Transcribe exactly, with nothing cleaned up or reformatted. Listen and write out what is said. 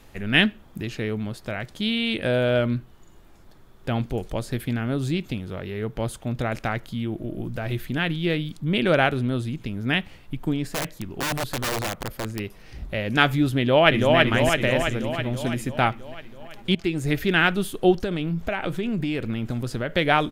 né? Deixa eu mostrar aqui. Uh, então, pô, posso refinar meus itens, ó. E aí eu posso contratar aqui o, o da refinaria e melhorar os meus itens, né? E com isso é aquilo. Ou você vai usar para fazer é, navios melhores, melhores, né? Mais peças ali que vão solicitar itens refinados, ou também para vender, né? Então você vai pegar